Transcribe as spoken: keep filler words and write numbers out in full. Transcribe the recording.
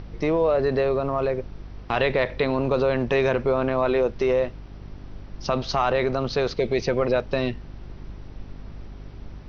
थी वो अजय देवगन वाले, हर एक एक्टिंग, उनको जो एंट्री घर पे होने वाली होती है, सब सारे एकदम से उसके पीछे पड़ जाते हैं।